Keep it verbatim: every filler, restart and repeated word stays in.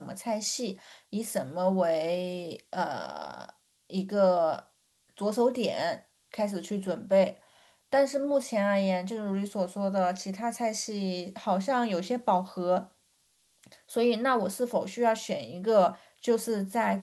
什么菜系，以什么为呃一个着手点开始去准备。但是目前而言，就如你所说的，其他菜系好像有些饱和，所以那我是否需要选一个就是在